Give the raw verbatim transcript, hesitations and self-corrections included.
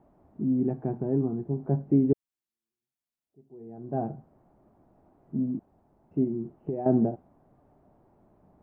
Y la casa del man es un castillo que puede andar. Y sí, que anda.